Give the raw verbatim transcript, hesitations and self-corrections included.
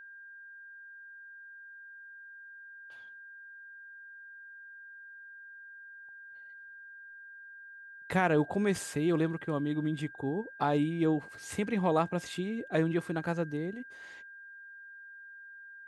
Cara, eu comecei, eu lembro que um amigo me indicou, aí eu sempre enrolar pra assistir, aí um dia eu fui na casa dele.